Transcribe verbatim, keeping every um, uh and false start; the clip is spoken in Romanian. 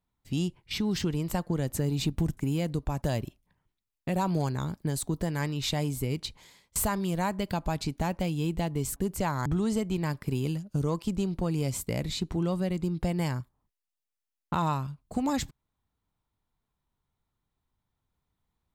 fi și ușurința curățării și purtrie după tării. Ramona, născută în anii șaizeci, s-a mirat de capacitatea ei de a descâțea bluze din acril, rochii din poliester și pulovere din penea. A, cum aș